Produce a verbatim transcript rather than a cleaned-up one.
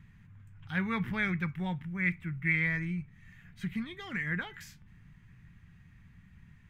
I will play with the bump later, Daddy. So can you go in air ducts?